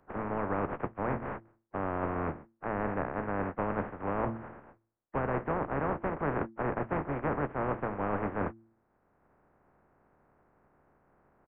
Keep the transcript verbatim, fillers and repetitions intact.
more routes to points, um, and and then bonus as well. But I don't I don't think we're I, I think we get Richarlison while he's in